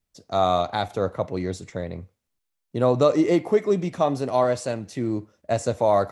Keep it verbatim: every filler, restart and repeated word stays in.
uh, after a couple of years of training. You know, the, it quickly becomes an R S M to S F R